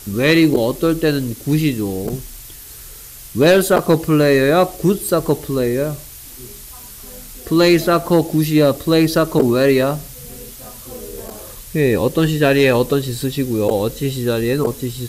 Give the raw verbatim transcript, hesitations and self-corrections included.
where이고 어떨 때는 good이죠. well soccer player야, good soccer player야? play soccer good이야, play soccer well이야? 예, 어떤 시 자리에 어떤 시 쓰시고요. 어찌 시 자리에는 어찌 시